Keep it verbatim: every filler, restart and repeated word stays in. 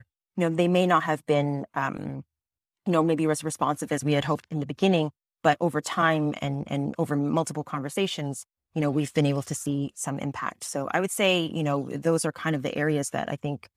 you know, they may not have been, um, you know, maybe as responsive as we had hoped in the beginning, but over time and, and over multiple conversations, you know, we've been able to see some impact. So I would say, you know, those are kind of the areas that I think